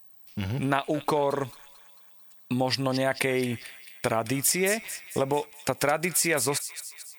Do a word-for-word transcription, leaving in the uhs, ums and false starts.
mm-hmm. na úkor možno nejakej tradície, lebo tá tradícia zostala